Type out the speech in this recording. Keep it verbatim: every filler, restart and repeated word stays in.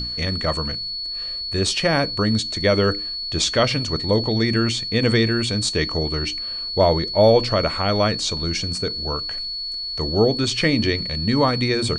and government. This chat brings together discussions with local leaders, innovators, and stakeholders while we all try to highlight solutions that work. The world is changing and new ideas are